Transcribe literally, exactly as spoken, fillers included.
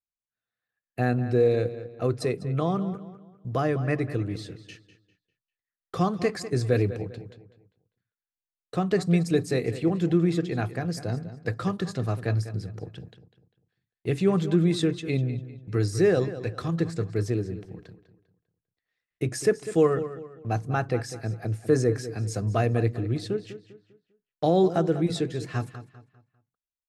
and uh, I would say non-biomedical research. Context is very important. Context means, let's say, if you want to do research in Afghanistan, the context of Afghanistan is important. If you want to do research in Brazil, the context of Brazil is important. Except for mathematics and, and physics and some biomedical research, all other researchers have